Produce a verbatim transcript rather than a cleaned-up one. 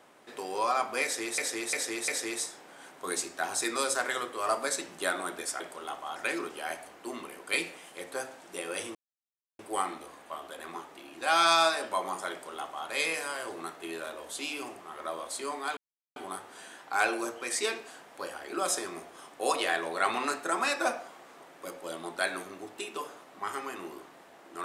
todas las veces, veces, veces, veces, porque si estás haciendo desarreglo todas las veces, ya no es desarreglo con la arreglo, ya es costumbre, ¿ok? Esto es de vez en cuando, cuando tenemos actividades, vamos a salir con la pareja, una actividad de los hijos, una graduación, algo, una, algo especial, pues ahí lo hacemos. O ya logramos nuestra meta, pues podemos darnos un gustito más a menudo.